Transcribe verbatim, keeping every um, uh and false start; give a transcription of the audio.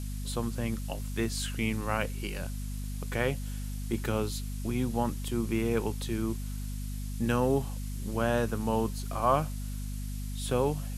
something of this screen right here, okay? Because we want to be able to know where the modes are. So